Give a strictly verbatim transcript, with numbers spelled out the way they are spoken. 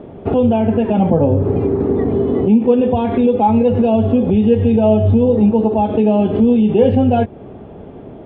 దాటితే కనపడవు. ఇంకొన్ని పార్టీలు, కాంగ్రెస్ కావచ్చు, బీజేపీ కావచ్చు, ఇంకొక పార్టీ కావచ్చు, ఈ దేశం దాటి